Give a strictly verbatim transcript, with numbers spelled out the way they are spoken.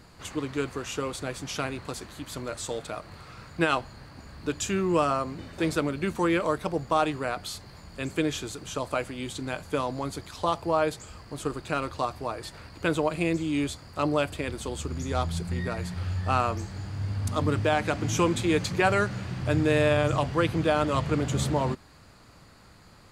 It's really good for a show. It's nice and shiny, plus it keeps some of that salt out. Now, the two um, things I'm going to do for you are a couple body wraps and finishes that Michelle Pfeiffer used in that film. One's a clockwise, one's sort of a counterclockwise. Depends on what hand you use. I'm left-handed, so it'll sort of be the opposite for you guys. Um, I'm going to back up and show them to you together, and then I'll break them down and I'll put them into a small